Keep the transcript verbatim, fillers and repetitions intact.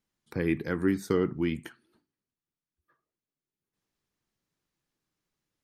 Paid every third week.